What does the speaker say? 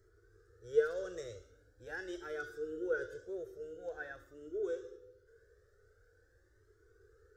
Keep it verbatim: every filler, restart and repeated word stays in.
yaone, yani ayafungue, achukue ufunguo ayafungue